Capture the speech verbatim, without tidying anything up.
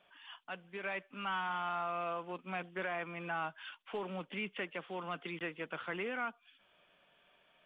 отбирать на... Вот мы отбираем и на форму тридцать, а форма тридцать это холера.